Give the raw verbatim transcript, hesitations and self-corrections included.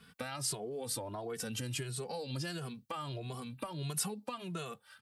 大家手握手，然后围成圈圈说：“哦，我们现在就很棒，我们很棒，我们超棒的。”